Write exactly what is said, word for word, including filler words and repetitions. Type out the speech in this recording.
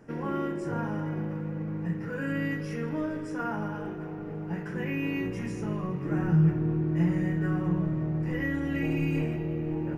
One time, I put you on top. I claimed you so proud and openly.